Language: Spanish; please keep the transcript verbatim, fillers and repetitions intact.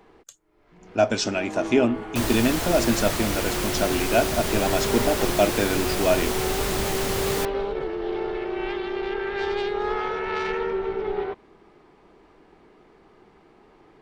La personalización incrementa la sensación de responsabilidad hacia la mascota por parte del usuario.